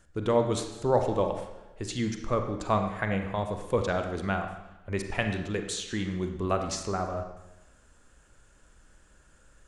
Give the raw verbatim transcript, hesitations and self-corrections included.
The dog was throttled off, his huge purple tongue hanging half a foot out of his mouth, and his pendant lips streaming with bloody slaver.